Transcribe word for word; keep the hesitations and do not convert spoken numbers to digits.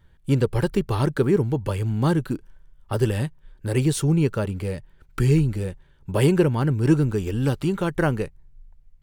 இந்த படத்தை பார்க்கவே ரொம்ப பயமா இருக்கு. அதுல நறைய சூனியக்காரிங்க, பேய்ங்க, பயங்கரமான மிருகங்க எல்லாத்தையும் காட்டுறாங்க.